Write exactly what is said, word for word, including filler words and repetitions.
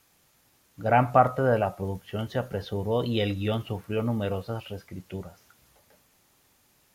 Gran parte de la producción se apresuró y el guion sufrió numerosas reescrituras.